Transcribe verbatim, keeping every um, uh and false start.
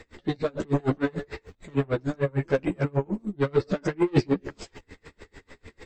એ સાથે આપણે એને બધું અમે કરી વ્યવસ્થા કરીએ છીએ.